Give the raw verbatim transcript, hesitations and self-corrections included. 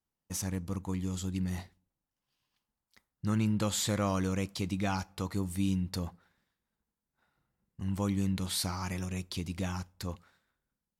sarebbe orgoglioso di me. Non indosserò le orecchie di gatto che ho vinto. Non voglio indossare le orecchie di gatto.